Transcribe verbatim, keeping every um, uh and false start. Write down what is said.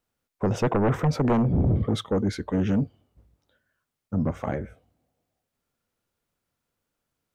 For the sake of reference again, let's call this equation number five.